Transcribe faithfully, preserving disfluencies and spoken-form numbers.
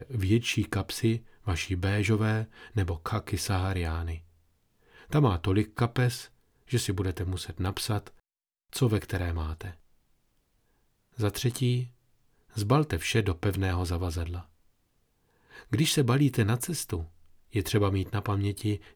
větší kapsy vaší béžové nebo khaki sahariány. Ta má tolik kapes, že si budete muset napsat, co ve které máte. Za třetí, zbalte vše do pevného zavazadla. Když se balíte na cestu, je třeba mít na paměti